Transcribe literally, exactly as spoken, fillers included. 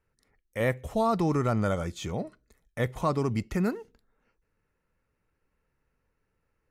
에콰도르란 나라가 있죠. 에콰도르 밑에는